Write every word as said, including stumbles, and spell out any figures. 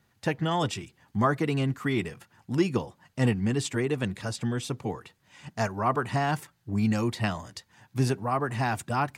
technology, marketing and creative, legal, and administrative and customer support. At Robert Half, we know talent. Visit robert half dot